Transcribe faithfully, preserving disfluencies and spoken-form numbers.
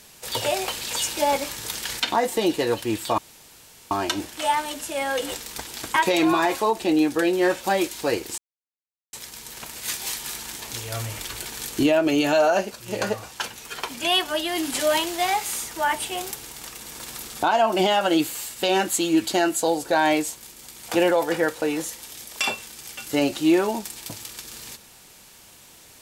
It's good. I think it'll be fine. Yeah, me too. Okay, Michael, can you bring your plate, please? Yummy. Yummy, huh? Yeah. Dave, are you enjoying this, watching? I don't have any fancy utensils, guys. Get it over here, please. Thank you.